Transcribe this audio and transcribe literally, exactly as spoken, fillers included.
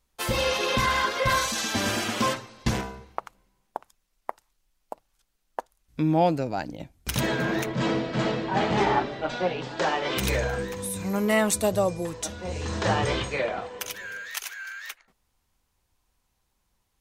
Modovanje. Stvarno nemam šta da obučem.